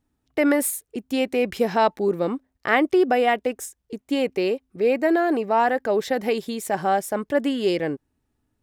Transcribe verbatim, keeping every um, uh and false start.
टिमिस् इत्येतेभ्यः पूर्वं याण्टीबयाटिक्स् इत्येते वेदनानिवारकौषधैः सह संप्रदीयेरन्।